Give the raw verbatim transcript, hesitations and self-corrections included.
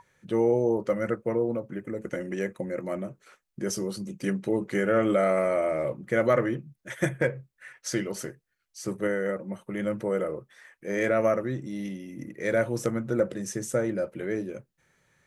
Yo también recuerdo una película que también veía con mi hermana de hace bastante tiempo, que era la, que era Barbie. Sí, lo sé. Súper masculino empoderado. Era Barbie y era justamente la princesa y la plebeya.